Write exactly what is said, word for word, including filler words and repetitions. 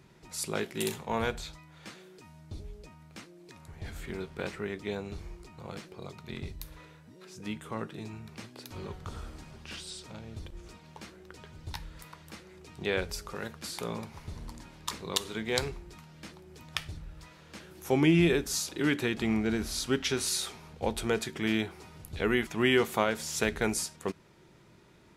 slightly on it. We have here the battery again. Now I plug the S D card in. Let's have a look which side. Correct. Yeah, it's correct, so close it again. For me it's irritating that it switches automatically every three or five seconds from